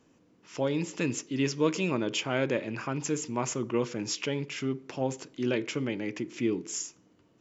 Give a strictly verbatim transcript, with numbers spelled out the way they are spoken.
For instance it is working on a trial that enhances muscle growth and strength through pulsed electromagnetic fields